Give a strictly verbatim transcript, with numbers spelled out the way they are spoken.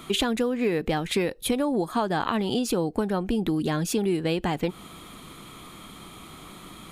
上周日表示，泉州五号的二零一九冠状病毒阳性率为百分。